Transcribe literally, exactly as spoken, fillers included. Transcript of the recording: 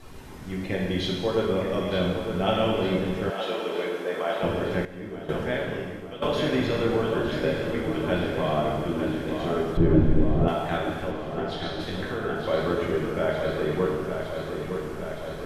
You can be supportive of, of them, not only in terms of the way that they might help protect you and your family, but also these other workers that you depend upon, who deserve to not have health risks incurred by virtue of the fact that they work, the fact that they work, the fact that